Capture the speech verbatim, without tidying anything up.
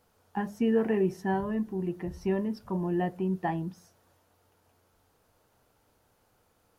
Ha sido revisado en publicaciones como Latin Times.